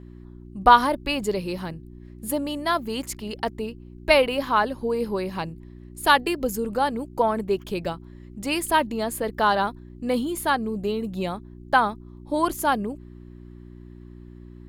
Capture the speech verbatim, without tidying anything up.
ਬਾਹਰ ਭੇਜ ਰਹੇ ਹਨ, ਜ਼ਮੀਨਾਂ ਵੇਚ ਕੇ ਅਤੇ ਭੈੜੇ ਹਾਲ ਹੋਏ ਹੋਏ ਹਨ। ਸਾਡੇ ਬਜ਼ੁਰਗਾਂ ਨੂੰ ਕੌਣ ਦੇਖੇਗਾ? ਜੇ ਸਾਡੀਆਂ ਸਰਕਾਰਾਂ ਨਹੀਂ ਸਾਨੂੰ ਦੇਣਗੀਆਂ ਤਾਂ ਹੋਰ ਸਾਨੂੰ